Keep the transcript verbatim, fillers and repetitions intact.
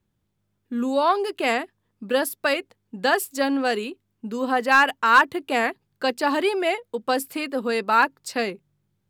लुओंगकेँ बृहस्पति दस जनवरी दू हजार आठ केँ कचहरीमे उपस्थित होयबाक छै।